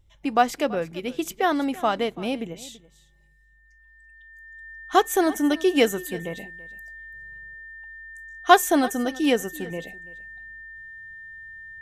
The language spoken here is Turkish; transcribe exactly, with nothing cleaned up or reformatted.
bir başka bölgede hiçbir anlam ifade etmeyebilir. Hat sanatındaki yazı türleri. Hat sanatındaki yazı türleri.